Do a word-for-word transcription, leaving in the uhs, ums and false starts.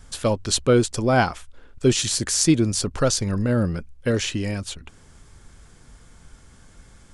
felt disposed to laugh, though she succeeded in suppressing her merriment ere she answered.